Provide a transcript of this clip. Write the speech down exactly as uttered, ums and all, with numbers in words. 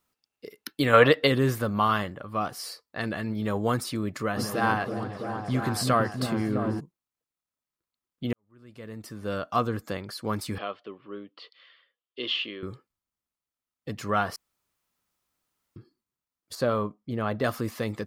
you know, it it is the mind of us. And, and you know, once you address that, you can start to, you know, really get into the other things once you have the root issue addressed. So, you know, I definitely think that